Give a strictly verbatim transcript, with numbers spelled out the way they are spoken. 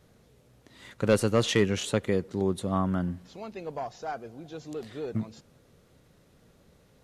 Kad esat atšķīruši, sakiet lūdzu āmen.